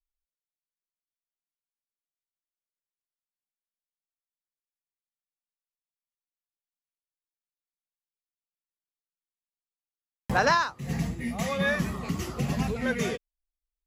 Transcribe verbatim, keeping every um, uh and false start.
¡Lala! ¡Vamos a ver!